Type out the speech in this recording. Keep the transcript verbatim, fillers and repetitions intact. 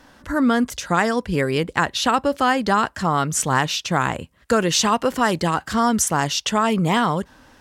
per month trial period at shopify.com slash try. Go to shopify.com slash try now